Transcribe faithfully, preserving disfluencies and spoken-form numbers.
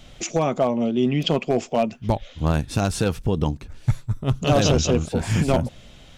Froid encore, là. Les nuits sont trop froides. Bon, ouais, ça ne sève pas donc. Non, ça ne sève pas. Non.